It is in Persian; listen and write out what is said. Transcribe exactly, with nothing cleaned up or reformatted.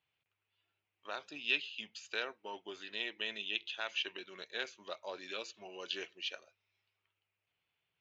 وقتی یک هیپستر با گزینه بین یک کفش بدون اسم و آدیداس مواجه می شود.